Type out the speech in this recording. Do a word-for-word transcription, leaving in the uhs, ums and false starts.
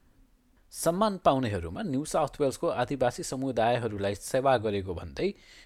सम्मान पाउनेहरूमा new south वेल्सको आदिवासी समुदायहरूलाई सेवा गरेको भन्दै